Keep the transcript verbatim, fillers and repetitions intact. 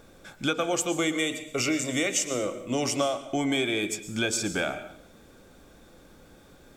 Для того, чтобы иметь жизнь вечную, нужно умереть для себя.